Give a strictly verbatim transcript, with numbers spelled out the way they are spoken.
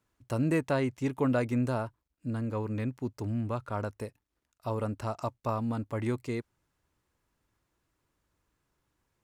ತಂದೆತಾಯಿ ತೀರ್ಕೊಂಡಾಗಿಂದ ನಂಗ್ ಅವ್ರ್ ನೆನ್ಪು ತುಂಬಾ ಕಾಡತ್ತೆ. ಅವ್ರಂಥ ಅಪ್ಪ ಅಮ್ಮನ್ ಪಡ್ಯೋಕೆ